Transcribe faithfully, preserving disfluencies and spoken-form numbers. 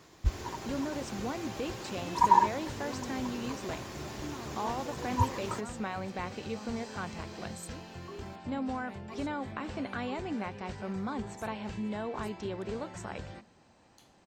You'll notice one big change the very first time you use Link. All the friendly faces smiling back at you from your contact list. No more, you know, I've been IMing that guy for months, but I have no idea what he looks like.